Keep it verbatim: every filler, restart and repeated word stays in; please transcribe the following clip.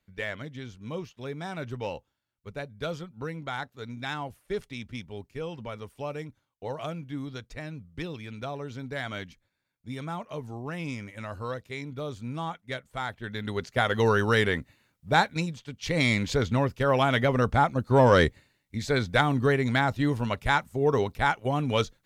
damage is mostly manageable, but that doesn't bring back the now fifty people killed by the flooding or undo the ten billion dollars in damage. The amount of rain in a hurricane does not get factored into its category rating. That needs to change, says North Carolina Governor Pat McCrory. He says downgrading Matthew from a Cat four to a Cat one was